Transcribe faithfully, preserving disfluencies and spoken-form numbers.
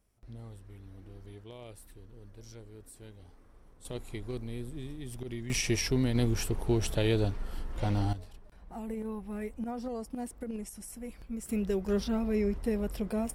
Neozbiljno od ove vlasti, od, od države, od svega. Svake godine iz, izgori više šume nego što košta jedan kanader. Ali ovaj, nažalost nespremni su svi. Mislim da ugrožavaju i te vatrogasce.